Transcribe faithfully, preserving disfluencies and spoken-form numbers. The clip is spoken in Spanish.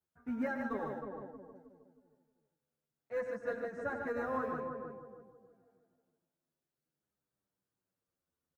pillando. Ese es el mensaje de hoy.